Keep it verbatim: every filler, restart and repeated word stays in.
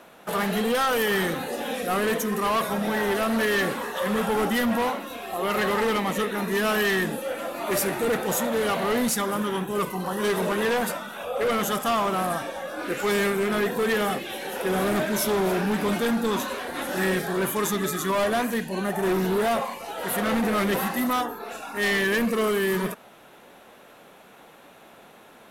La tranquilidad de, de haber hecho un trabajo muy grande en muy poco tiempo, haber recorrido la mayor cantidad de, de sectores posibles de la provincia, hablando con todos los compañeros y compañeras. Y bueno, ya está, ahora, después de, de una victoria que la verdad nos puso muy contentos eh, por el esfuerzo que se llevó adelante y por una credibilidad que finalmente nos legitima eh, dentro de nuestra